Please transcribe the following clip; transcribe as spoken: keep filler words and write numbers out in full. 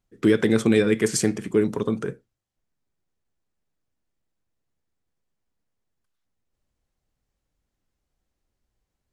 tú ya tengas una idea de que ese científico era importante.